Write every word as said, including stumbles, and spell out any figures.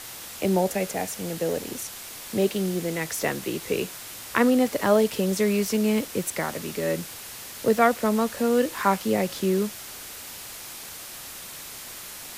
and multitasking abilities, making you the next M V P. I mean, if the L A Kings are using it, it's gotta be good. With our promo code HockeyIQ,